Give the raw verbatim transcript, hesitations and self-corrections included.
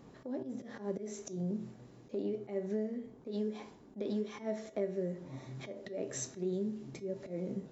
What is the hardest thing that you ever that you that you have ever had to explain to your parents?